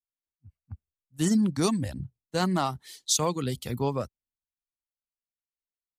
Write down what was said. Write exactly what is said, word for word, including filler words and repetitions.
Vingummin, denna sagolika gåva.